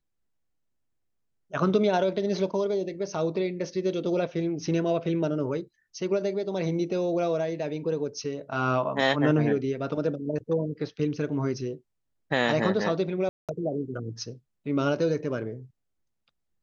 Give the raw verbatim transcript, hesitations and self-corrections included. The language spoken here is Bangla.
এখন তুমি আরো একটা জিনিস লক্ষ্য করবে যে দেখবে সাউথের ইন্ডাস্ট্রিতে যতগুলা ফিল্ম সিনেমা বা ফিল্ম বানানো হয়, সেগুলো দেখবে তোমার হিন্দিতেও ওগুলা ওরাই ডাবিং করে করছে, আহ হ্যাঁ হ্যাঁ অন্যান্য হ্যাঁ হিরো দিয়ে, বা তোমাদের বাংলাদেশেও অনেক ফিল্ম সেরকম হয়েছে। হ্যাঁ আর এখন হ্যাঁ তো হ্যাঁ সাউথের ফিল্মগুলো ডাবিং করা হচ্ছে, তুমি বাংলাতেও দেখতে পারবে।